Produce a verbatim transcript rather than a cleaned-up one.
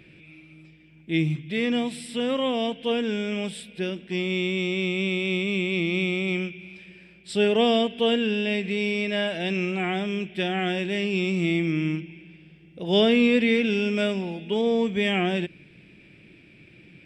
اهدنا الصراط المستقيم صراط الذين أنعمت عليهم غير المغضوب عليهم